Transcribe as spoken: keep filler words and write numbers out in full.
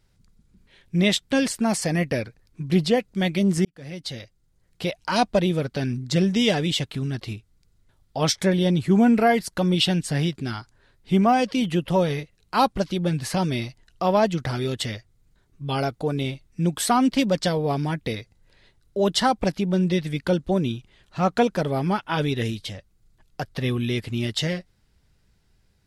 નેશનલ્સના senator બ્રિજેટ McKenzie કહે છે કે આ પરિવર્તન જલ્દી આવી શક્યું નથી. ઓસ્ટ્રેલિયન હ્યુમન રાઇટ્સ કમિશન સહિતના હિમાયતી જૂથોએ આ પ્રતિબંધ સામે અવાજ ઉઠાવ્યો છે. બાળકોને નુકસાનથી બચાવવા માટે ઓછા પ્રતિબંધિત વિકલ્પોની હાકલ કરવામાં આવી રહી છે. અત્રે ઉલ્લેખનીય છે